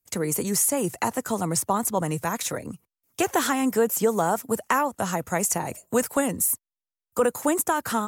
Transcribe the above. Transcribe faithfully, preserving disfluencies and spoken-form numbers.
factories that use safe, ethical, and responsible manufacturing. Get the high-end goods you'll love without the high price tag with Quince. Go to quince dot com